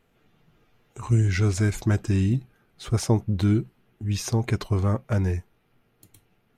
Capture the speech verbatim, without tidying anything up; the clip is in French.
Rue Joseph Mattei, soixante-deux, huit cent quatre-vingts Annay